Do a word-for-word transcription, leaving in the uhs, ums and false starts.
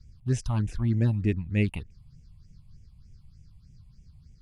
This time three men didn't make it.